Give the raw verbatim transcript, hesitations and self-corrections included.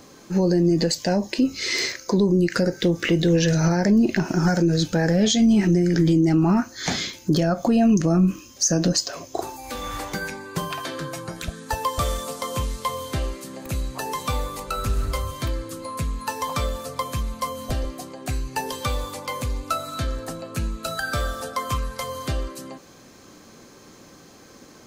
Волині доставки, клубні картоплі дуже гарні, гарно збережені, гнилі нема. Дякуємо вам за доставку.